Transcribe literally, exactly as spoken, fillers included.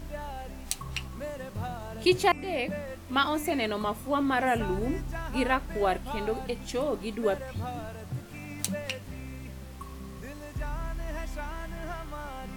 Kich adek ma oseneno mafua maralum gi rakwar kendo e choo gidwa pi.